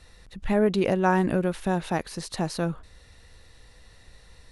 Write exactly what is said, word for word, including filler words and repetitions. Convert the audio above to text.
to parody a line out of Fairfax's Tasso.